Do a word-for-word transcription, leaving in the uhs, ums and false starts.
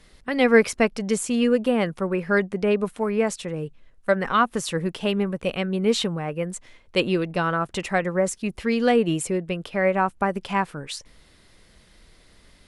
I never expected to see you again, for we heard the day before yesterday from the officer who came in with the ammunition wagons that you had gone off to try to rescue three ladies who had been carried off by the Kaffirs.